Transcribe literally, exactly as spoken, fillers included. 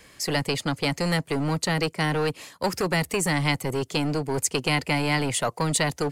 Születésnapját ünneplő Mocsári Károly október tizenhetedikén Dubóczki Gergellyel és a Concerto